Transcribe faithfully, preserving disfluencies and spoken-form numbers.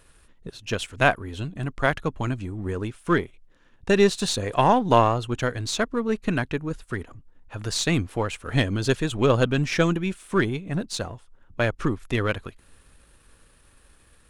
is just for that reason, in a practical point of view, really free. That is to say, all laws which are inseparably connected with freedom have the same force for him as if his will had been shown to be free in itself by a proof theoretically.